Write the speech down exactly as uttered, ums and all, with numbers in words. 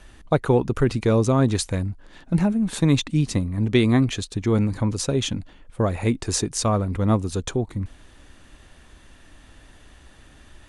I caught the pretty girl's eye just then, and having finished eating and being anxious to join the conversation, for I hate to sit silent when others are talking,